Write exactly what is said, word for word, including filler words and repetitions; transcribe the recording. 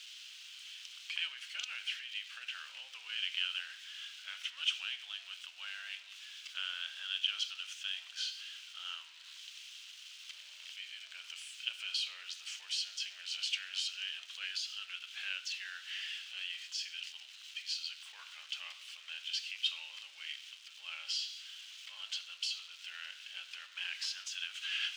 Okay, we've got our three D printer all the way together. After much wangling with the wiring uh, and adjustment of things, um, we've even got the F S Rs, the force sensing resistors, uh, in place under the pads here. Uh, you can see there's little pieces of cork on top of them that just keeps all of the weight of the glass onto them so that they're at their max sensitive.